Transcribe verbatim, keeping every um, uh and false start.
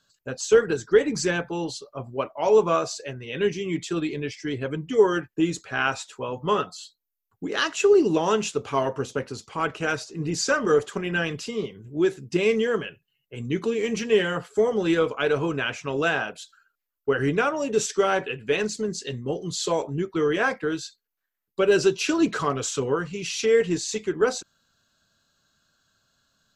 that served as great examples of what all of us and the energy and utility industry have endured these past twelve months. We actually launched the Power Perspectives podcast in December of twenty nineteen with Dan Yerman, a nuclear engineer formerly of Idaho National Labs, where he not only described advancements in molten salt nuclear reactors, but as a chili connoisseur, he shared his secret recipe